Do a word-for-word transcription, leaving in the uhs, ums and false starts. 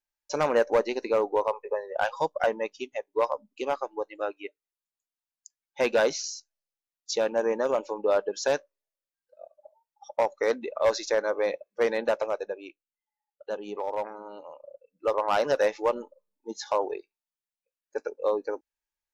senang melihat wajahnya ketika gua akan memberikan ini. I hope I make him happy. Gua akan, gua akan membuatnya bahagia. Hey guys, China Reina run from the other side. Oke, okay, oh si China Reina datang katanya dari dari lorong lorong lain, kata everyone meets hallway. Ketemu, oh, ketemu.